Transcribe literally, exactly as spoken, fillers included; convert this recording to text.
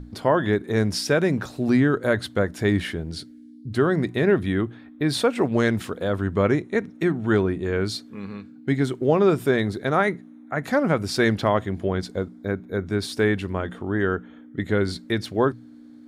Target and setting clear expectations during the interview is such a win for everybody. It it really is. Mm-hmm. Because one of the things, and I, I kind of have the same talking points at, at, at this stage of my career because it's worked.